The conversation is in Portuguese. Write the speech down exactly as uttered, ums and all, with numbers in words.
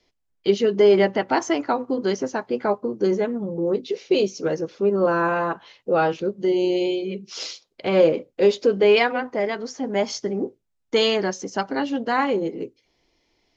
Ajudei ele até passar em cálculo dois. Você sabe que cálculo dois é muito difícil, mas eu fui lá, eu ajudei. É, eu estudei a matéria do semestre inteiro, assim, só para ajudar ele.